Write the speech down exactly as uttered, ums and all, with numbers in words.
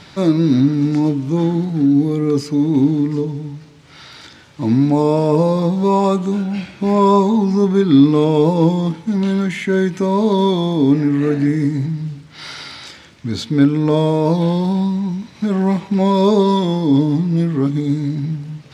عبده ورسوله أما بعد أعوذ بالله من الشيطان الرجيم بسم الله الرحمن الرحيم